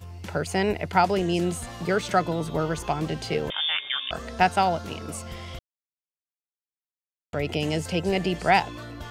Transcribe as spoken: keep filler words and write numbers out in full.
person. It probably means your struggles were responded to. That's all it means. Breaking is taking a deep breath.